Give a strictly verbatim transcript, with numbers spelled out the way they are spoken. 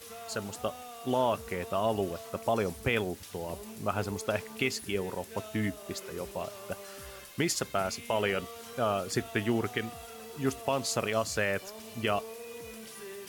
semmoista laakeeta aluetta, paljon peltoa, vähän semmoista ehkä Keski-Eurooppa-tyyppistä jopa, että missä pääsi paljon ää, sitten juurikin just panssariaseet ja